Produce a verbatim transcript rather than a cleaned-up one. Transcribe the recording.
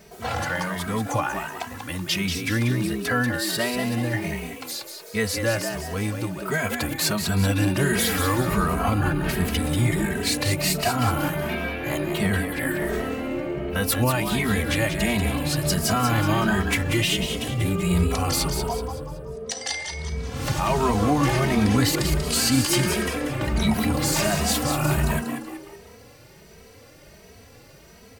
Trainers go quiet. Men chase dreams that turn to sand in their hands. Yes, that's the way of the wind. Grafting, something that endures for over one hundred fifty years, takes time and character. That's why here at Jack Daniels, it's a time-honored tradition to do the impossible. Our award-winning whiskey will see to it that you feel satisfied.